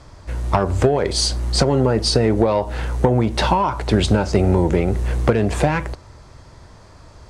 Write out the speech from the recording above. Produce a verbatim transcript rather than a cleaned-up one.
Our voice. Someone might say, well, when we talk, there's nothing moving, but in fact,